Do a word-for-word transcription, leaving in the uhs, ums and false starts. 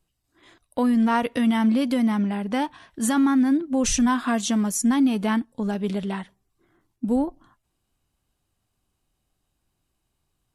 Oyunlar önemli dönemlerde zamanın boşuna harcamasına neden olabilirler. Bu